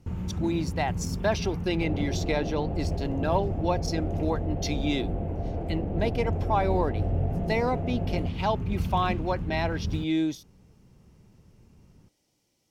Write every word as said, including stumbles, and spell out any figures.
Squeeze that special thing into your schedule is to know what's important to you and make it a priority. Therapy can help you find what matters to you.